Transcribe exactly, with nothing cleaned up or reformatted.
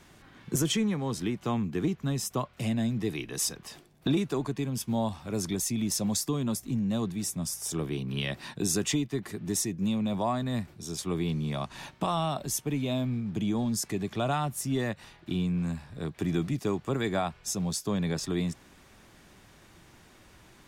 Začenjamo z letom devetnajststo enaindevetdeset. Leto, v katerem smo razglasili samostojnost in neodvisnost Slovenije, začetek desetdnevne vojne za Slovenijo, pa sprejem Brionske deklaracije in pridobitev prvega samostojnega slovenskega.